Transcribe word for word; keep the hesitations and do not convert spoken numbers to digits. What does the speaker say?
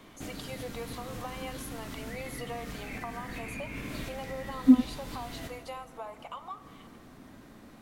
iki yüz ödüyorsanız ben yarısını ödeyeyim, yüz lira ödeyeyim falan dese yine böyle anlayışla karşılayacağız belki ama